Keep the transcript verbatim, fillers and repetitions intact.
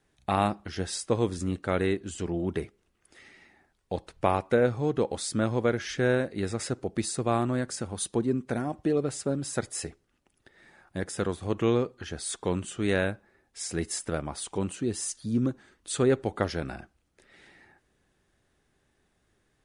a že z toho vznikaly zrůdy. Od pátého do osmého verše je zase popisováno, jak se Hospodin trápil ve svém srdci a jak se rozhodl, že skoncuje s lidstvem a skoncuje s tím, co je pokažené.